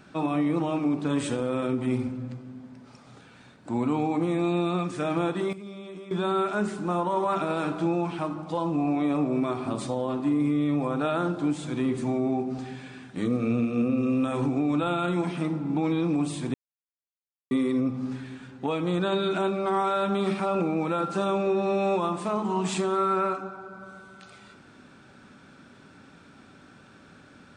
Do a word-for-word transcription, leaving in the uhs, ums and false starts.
غير متشابه كلوا من ثمره إذا أثمر وآتوا حقه يوم حصاده ولا تسرفوا إنه لا يحب المسرفين ومن الأنعام حمولة وفرشا